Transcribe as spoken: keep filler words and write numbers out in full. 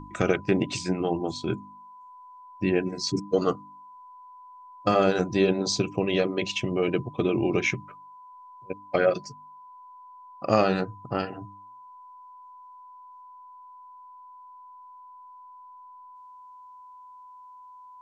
karakterin ikizinin olması. Diğerinin sırf onu. Aynen, diğerinin sırf onu yenmek için böyle bu kadar uğraşıp hayatı. Aynen, aynen.